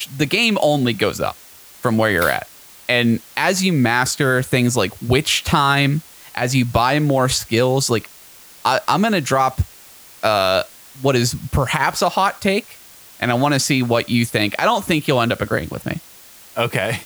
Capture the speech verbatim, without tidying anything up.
the game only goes up from where you're at. And as you master things like witch time, as you buy more skills, like I, I'm going to drop uh, what is perhaps a hot take, and I want to see what you think. I don't think you'll end up agreeing with me. Okay.